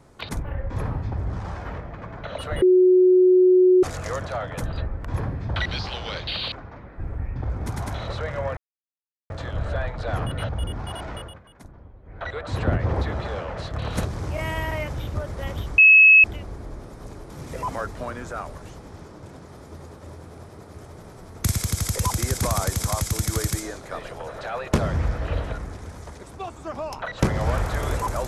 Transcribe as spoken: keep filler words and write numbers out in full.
Your target. Missile away. Swinger one, two, fangs out. Good strike, two kills. Yeah, jak szło też. Hard point is ours. Be advised, hostile U A V incoming. Visual, tally target. Explosives are hot. Swinger one, two,